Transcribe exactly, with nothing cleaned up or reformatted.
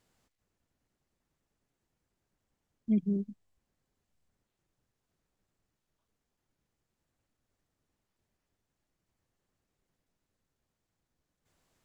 Uhum.